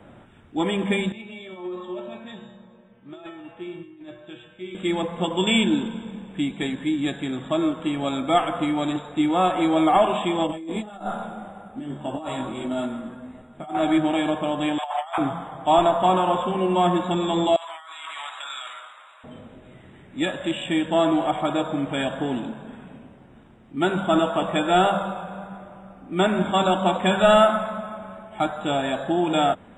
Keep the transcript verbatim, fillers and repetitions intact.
ومن كيده ووسوسته ما يلقيه من التشكيك والتضليل في كيفية الخلق والبعث والاستواء والعرش وغيرها من قضايا الإيمان. فعن أبي هريرة رضي الله عنه قال قال رسول الله صلى الله عليه وسلم: يأتي الشيطان أحدكم فيقول: من خلق كذا من خلق كذا، حتى يقول: